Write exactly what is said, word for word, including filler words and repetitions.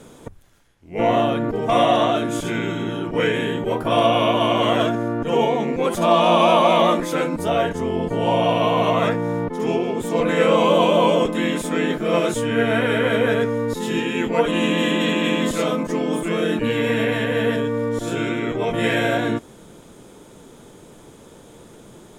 万古磐石为我开，容我长身在主怀。主所流的水和血，洗我一生主罪孽，使我免